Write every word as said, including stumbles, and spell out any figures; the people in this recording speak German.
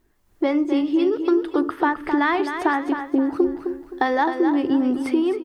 Wenn Sie Hin- und Rückfahrt gleichzeitig buchen, erlassen wir Ihnen zehn